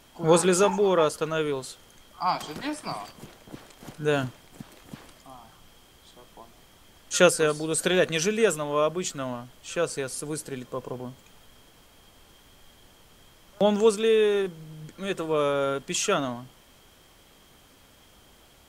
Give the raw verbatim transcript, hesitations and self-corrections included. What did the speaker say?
Возле забора остановился. А, железного? Да. А, все понял. Сейчас я буду стрелять. Не железного, а обычного. Сейчас я выстрелить попробую. Он возле этого песчаного.